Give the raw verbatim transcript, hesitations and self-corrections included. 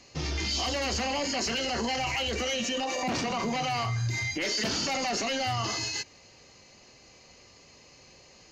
Ahora la banda se ve la jugada. Ahí está Daisy. Vamos a la jugada. Que prepara la salida.